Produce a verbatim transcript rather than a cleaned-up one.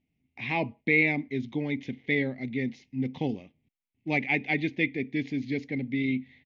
how Bam is going to fare against Nikola. Like, I, I just think that this is just going to be